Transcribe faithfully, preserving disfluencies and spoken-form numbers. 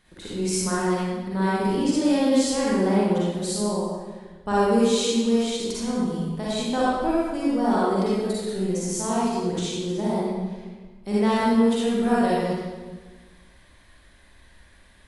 To be smiling, and I could easily understand the language of her soul, by which she wished to tell me that she felt perfectly well the difference between the society in which she was in and that in which her brother had